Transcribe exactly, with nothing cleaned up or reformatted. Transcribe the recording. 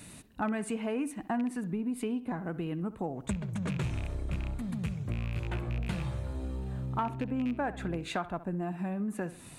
I'm Rosie Hayes, and this is B B C Caribbean Report. After being virtually shut up in their homes as